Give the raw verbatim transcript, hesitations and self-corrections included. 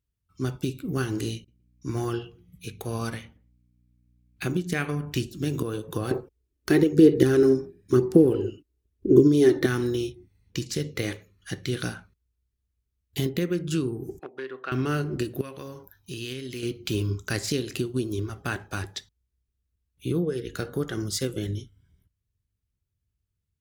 ma pig wanggi mol i kore. Abicako tic me goyo got kadi bed dano mapol gumiya tam ni ticce tek atika. Entebe Jur obedo kama gigwoko iye lee tim kacel ki winyi mapat pat. Yoweri Kaguta Museveni